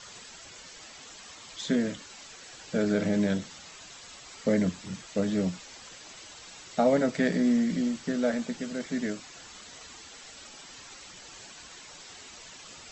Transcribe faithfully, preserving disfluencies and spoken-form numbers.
Sí, debe ser genial. Bueno, pues yo. Ah, bueno, que, y, y que la gente que prefirió.